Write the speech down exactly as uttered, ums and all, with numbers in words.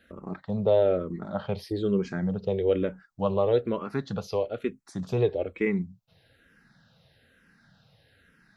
اركين ده اخر سيزون ومش هيعملوا تاني، ولا ولا رايت ما وقفتش بس وقفت سلسله اركين.